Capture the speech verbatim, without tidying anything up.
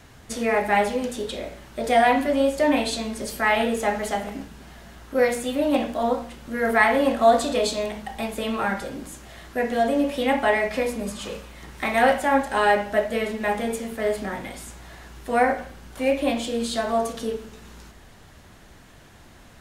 To your advisory teacher. The deadline for these donations is Friday, December seventh. We're receiving an old, we're reviving an old tradition in Saint Martin's. We're building a peanut butter Christmas tree. I know it sounds odd, but there's methods for this madness. Four food pantries struggle to keep